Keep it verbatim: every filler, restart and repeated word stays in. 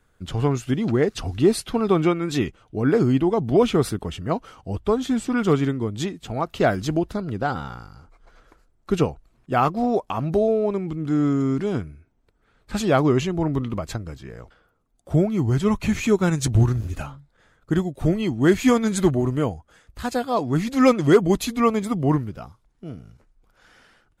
저 선수들이 왜 저기에 스톤을 던졌는지, 원래 의도가 무엇이었을 것이며 어떤 실수를 저지른 건지 정확히 알지 못합니다. 그죠? 야구 안 보는 분들은, 사실 야구 열심히 보는 분들도 마찬가지예요. 공이 왜 저렇게 휘어가는지 모릅니다. 그리고 공이 왜 휘었는지도 모르며 타자가 왜 휘둘렀, 왜 못 휘둘렀는지도 모릅니다. 음.